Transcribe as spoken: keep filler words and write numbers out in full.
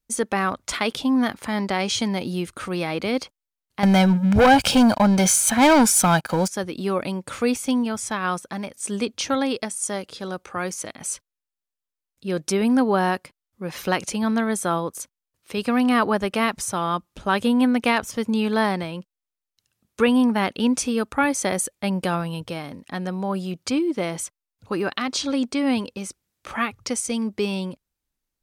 is about taking that foundation that you've created and then working on this sales cycle so that you're increasing your sales, and it's literally a circular process. You're doing the work, reflecting on the results, figuring out where the gaps are, plugging in the gaps with new learning, bringing that into your process and going again. And the more you do this, what you're actually doing is practicing being